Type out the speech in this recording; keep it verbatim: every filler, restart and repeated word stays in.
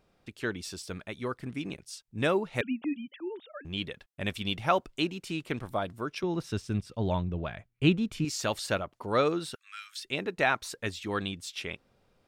security system at your convenience. No heavy-duty tools are needed. And if you need help, A D T can provide virtual assistance along the way. A D T self-setup grows, moves, and adapts as your needs change.